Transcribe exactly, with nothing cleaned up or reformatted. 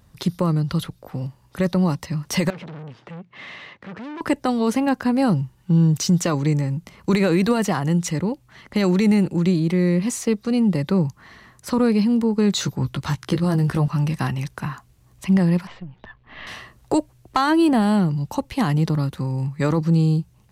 기뻐하면 더 좋고 그랬던 것 같아요. 제가 기도할 때 그렇게 행복했던 거 생각하면 음, 진짜 우리는 우리가 의도하지 않은 채로 그냥 우리는 우리 일을 했을 뿐인데도 서로에게 행복을 주고 또 받기도 하는 그런 관계가 아닐까 생각을 해봤습니다. 꼭 빵이나 뭐 커피 아니더라도 여러분이